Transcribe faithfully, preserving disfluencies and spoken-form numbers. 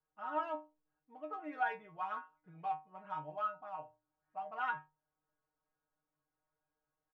อ้าวมันก็ต้องมีอะไรดิวะถึงแบบมันถามว่าว่างเปล่าว่างปะล่ะ